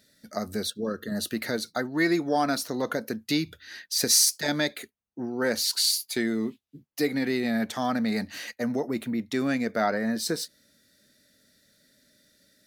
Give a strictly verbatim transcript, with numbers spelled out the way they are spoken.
of this work. And it's because I really want us to look at the deep systemic risks to dignity and autonomy and, and what we can be doing about it. And it's just,